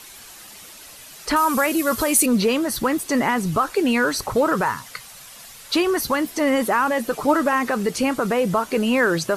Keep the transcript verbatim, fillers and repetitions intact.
Tom Brady replacing Jameis Winston as Buccaneers quarterback. Jameis Winston is out as the quarterback of the Tampa Bay Buccaneers. The